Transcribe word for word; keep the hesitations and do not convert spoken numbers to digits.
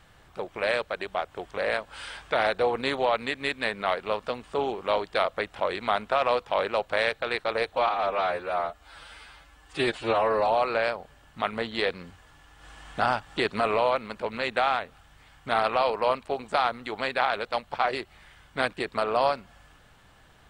ถูกแล้วปฏิบัติถูกแล้วแต่โดนนิวรณ์นิดๆหน่อยๆเราต้องสู้เราจะไปถอยมันถ้าเราถอยเราแพ้ก็เรียกก็เรียกว่าอะไรล่ะจิตเราร้อนแล้วมันไม่เย็นนะจิตมันร้อนมันทนไม่ได้นะเล่าร้อนฟุ้งซ่านมันอยู่ไม่ได้แล้วต้องไปนะจิตมันร้อน